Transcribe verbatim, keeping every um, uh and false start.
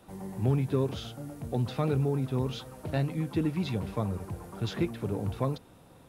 monitors, ontvangermonitors en uw televisieontvanger, geschikt voor de ontvangst